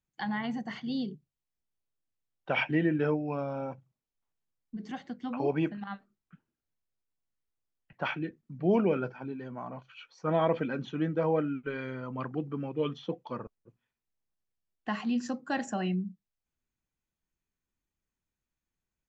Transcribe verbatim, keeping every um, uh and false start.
انا عايزة تحليل. تحليل اللي هو بتروح هو تطلبه في بيبقى المعمل. تحليل بول ولا تحليل ايه؟ ما اعرفش، بس انا اعرف الانسولين ده هو اللي مربوط بموضوع السكر. تحليل سكر صايم.